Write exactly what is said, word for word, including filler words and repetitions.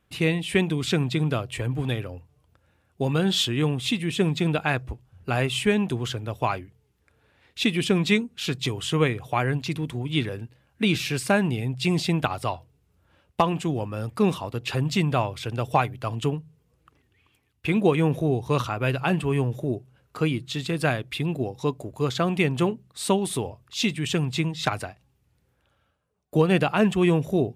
天宣读圣经的全部内容。我们使用戏剧圣经的 app 来宣读神的话语。戏剧圣经是九十位华人基督徒艺人历时三年精心打造，帮助我们更好地沉浸到神的话语当中。苹果用户和海外的安卓用户可以直接在苹果和谷歌商店中搜索戏剧圣经下载。国内的安卓用户